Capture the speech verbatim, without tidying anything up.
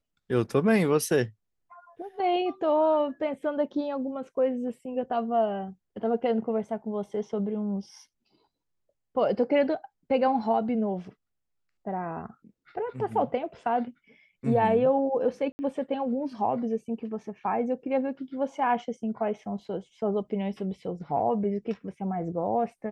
Eu tô bem, e você? Tudo bem, tô pensando aqui em algumas coisas assim que eu tava, eu tava querendo conversar com você sobre uns. Pô, eu tô querendo pegar um hobby novo pra, pra passar o Uhum, tempo, sabe? E aí uhum. eu, eu sei que você tem alguns hobbies assim que você faz, eu queria ver o que que você acha assim, quais são suas, suas opiniões sobre seus hobbies, o que que você mais gosta.